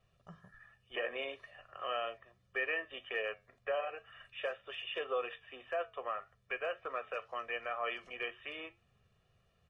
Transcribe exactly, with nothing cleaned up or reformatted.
آها. یعنی برنجی که در شصت و شش هزار و سیصد تومان به دست مصرف کننده نهایی میرسید